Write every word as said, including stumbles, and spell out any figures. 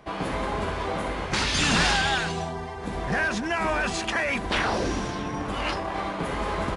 There's no escape!